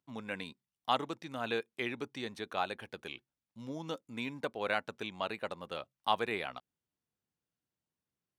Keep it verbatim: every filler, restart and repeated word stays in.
മുന്നണി അറുപത്തിനാല് എഴുപത്തിയഞ്ച് കാലഘട്ടത്തിൽ മൂന്ന് നീണ്ട പോരാട്ടത്തിൽ മറികടന്നത് അവരെയാണ്.